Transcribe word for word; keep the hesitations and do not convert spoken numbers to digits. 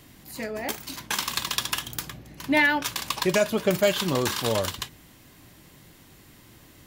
to it. Now, yeah, that's what confessional is for.